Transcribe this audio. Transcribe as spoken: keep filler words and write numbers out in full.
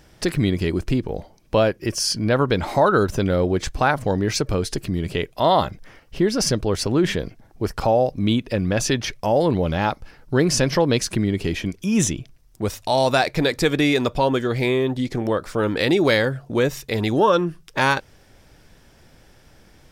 to communicate with people, but it's never been harder to know which platform you're supposed to communicate on. Here's a simpler solution. With Call, Meet, and Message all in one app, RingCentral makes communication easy. With all that connectivity in the palm of your hand, you can work from anywhere with anyone at